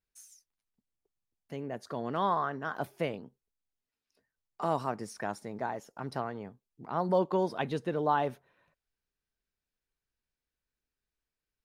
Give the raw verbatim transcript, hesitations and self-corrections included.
thing that's going on, not a thing. Oh, how disgusting, guys. I'm telling you. On Locals, I just did a live